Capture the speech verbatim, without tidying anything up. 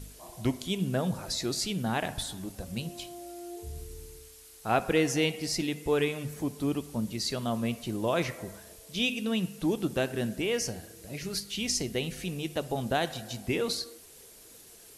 do que não raciocinar absolutamente. Apresente-se-lhe, porém, um futuro condicionalmente lógico, digno em tudo da grandeza, da justiça e da infinita bondade de Deus,